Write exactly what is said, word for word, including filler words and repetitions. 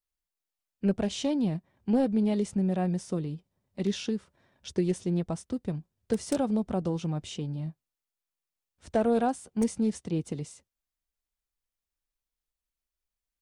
На прощание мы обменялись номерами с Олей, решив, что если не поступим, то все равно продолжим общение. Второй раз мы с ней встретились.